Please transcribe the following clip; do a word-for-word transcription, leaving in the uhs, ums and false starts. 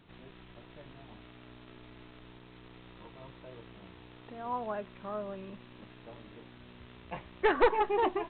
Okay, now. What else say with me? They all like Charlie.